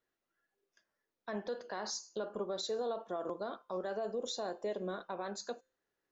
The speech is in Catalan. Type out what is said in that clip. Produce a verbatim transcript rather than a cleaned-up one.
En tot cas, l'aprovació de la pròrroga haurà de dur-se a terme abans que